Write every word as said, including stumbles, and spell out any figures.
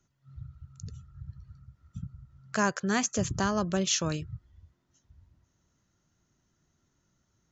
как настя стала большой